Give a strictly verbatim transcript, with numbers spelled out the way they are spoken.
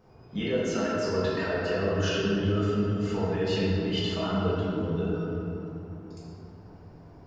Jederzeit sollte Katja bestimmen dürfen, vor welchem Gericht verhandelt wurde.